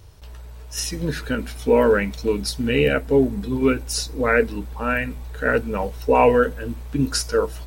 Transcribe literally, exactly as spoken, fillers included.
Significant flora includes mayapple, bluets, wild lupine, cardinal flower and pinksturf.